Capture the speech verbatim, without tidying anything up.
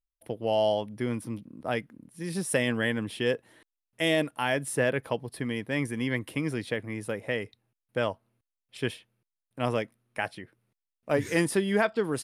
a wall, doing some, like, he's just saying random shit. And I had said a couple too many things. And even Kingsley checked me. He's like, hey, Bell, shush. And I was like, got you. Like, and so you have to